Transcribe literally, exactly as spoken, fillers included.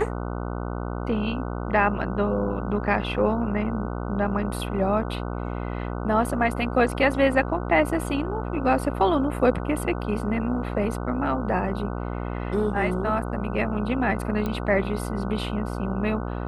Sim, da, ma- do, do cachorro, né? Da mãe dos filhotes. Nossa, mas tem coisa que às vezes acontece assim, não- igual você falou, não foi porque você quis, né? Não fez por maldade. Mas, Uhum. nossa, amiga, é ruim demais quando a gente perde esses bichinhos assim. O meu.